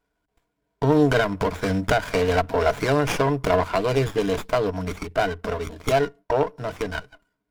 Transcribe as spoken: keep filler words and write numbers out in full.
Un gran porcentaje de la población son trabajadores del Estado municipal, provincial o nacional.